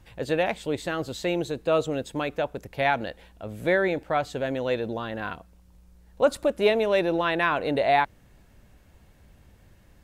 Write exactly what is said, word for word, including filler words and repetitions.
as it actually sounds the same as it does when it's mic'd up with the cabinet. A very impressive emulated line out. Let's put the emulated line out into action.